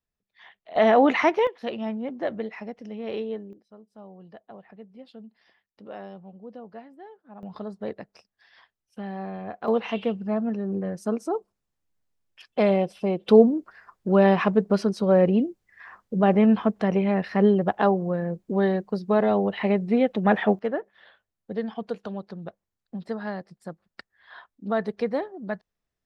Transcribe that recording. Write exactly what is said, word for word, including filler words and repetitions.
آآ أول حاجة خ يعني نبدأ بالحاجات اللي هي إيه، الصلصة والدقة والحاجات دي عشان تبقى موجودة وجاهزة على ما نخلّص باقي الأكل. فأول حاجة بنعمل الصلصة آآ في توم وحبّة بصل صغيّرين، وبعدين نحُط عليها خَل بقى و وكزبرة والحاجات ديّة وملح وكده، وبعدين نحُط الطماطم بقى ونسيبها تتسبّك. بعد كده بعد